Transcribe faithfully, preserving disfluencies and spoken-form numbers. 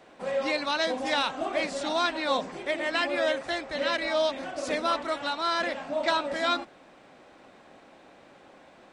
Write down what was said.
Y el Valencia, en su año, en el año del centenario, se va a proclamar campeón.